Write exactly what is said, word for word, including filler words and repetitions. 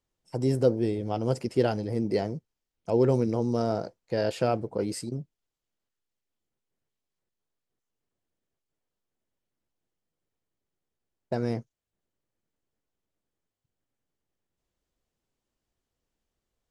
الحديث ده بمعلومات كتير عن الهند يعني. أولهم إن هم كشعب كويسين. تمام.